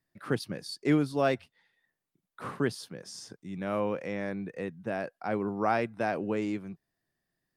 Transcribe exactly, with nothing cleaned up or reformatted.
Christmas. It was like Christmas, you know, and it, that I would ride that wave and